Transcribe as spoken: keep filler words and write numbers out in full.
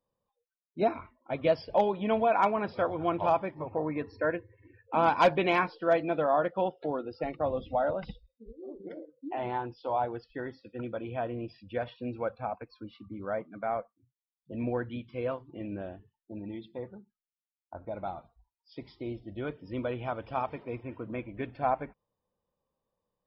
Yeah, I guess. Oh, you know what? I want to start with one topic before we get started. Uh, I've been asked to write another article for the San Carlos Wireless, and so I was curious if anybody had any suggestions what topics we should be writing about in more detail in the in the newspaper. I've got about six days to do it. Does anybody have a topic they think would make a good topic?